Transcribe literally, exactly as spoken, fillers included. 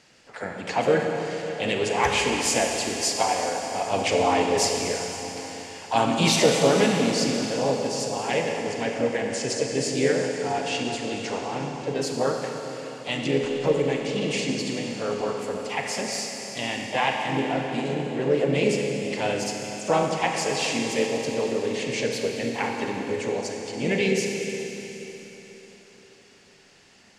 currently covered, and it was actually set to expire uh, of July this year. Um, Easter Furman, who you see in the middle of this slide, was my program assistant this year. Uh, she was really drawn to this work, and due to COVID nineteen, she was doing her work from Texas, and that ended up being really amazing because from Texas, she was able to build relationships with impacted individuals and communities.